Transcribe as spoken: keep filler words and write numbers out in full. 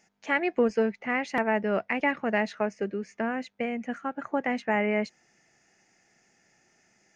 کمی بزرگتر شود و اگر خودش خواست و دوست داشت به انتخاب خودش برایش